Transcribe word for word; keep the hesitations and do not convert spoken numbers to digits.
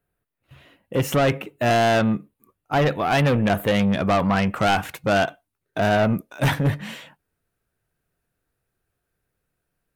It's like um, I I know nothing about Minecraft, but um,